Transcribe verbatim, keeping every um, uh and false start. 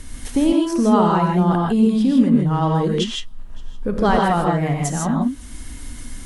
"Things lie not in human knowledge," replied Father Anselm,